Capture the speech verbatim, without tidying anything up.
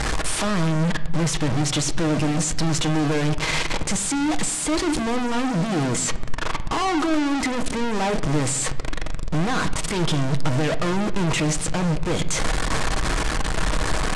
"Fine," whispered Mister Spillikins to Mister Newberry, "to see a set of men like these, all going into a thing like this, not thinking of their own interests a bit."